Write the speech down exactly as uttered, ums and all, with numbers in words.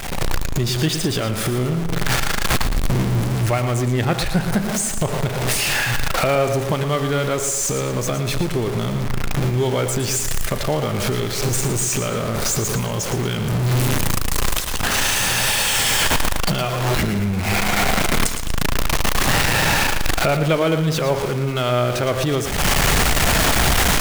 nicht richtig anfühlen, weil man sie nie hat, so, äh, sucht man immer wieder das, was einem nicht gut tut. Ne? Nur weil es sich vertraut anfühlt. Das ist leider das ist genau das Problem. Ja. Äh, mittlerweile bin ich auch in äh, Therapie. Was